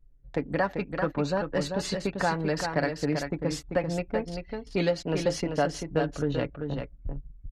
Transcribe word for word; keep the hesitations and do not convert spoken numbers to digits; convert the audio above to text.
gràfic proposat especificant les característiques tècniques i les necessitats del projecte.